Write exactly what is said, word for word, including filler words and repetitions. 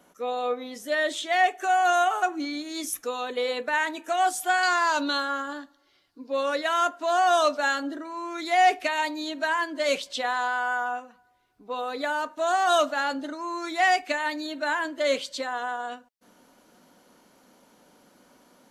Kowiz się kowiz, kolebańko sama, bo ja powędruję, kani będę chciał. Bo ja powędruję, kani będę chciał.